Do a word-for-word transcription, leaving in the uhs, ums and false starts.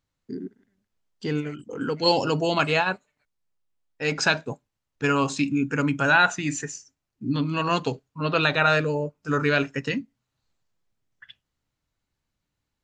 que lo, lo puedo, lo puedo marear, exacto. Pero sí, pero mi patada sí se, no, no lo noto, no noto en la cara de, los de los rivales, ¿cachai?